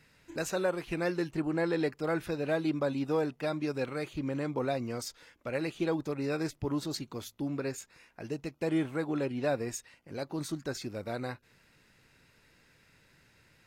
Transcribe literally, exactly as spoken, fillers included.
La Sala Regional del Tribunal Electoral Federal invalidó el cambio de régimen en Bolaños para elegir autoridades por usos y costumbres al detectar irregularidades en la consulta ciudadana.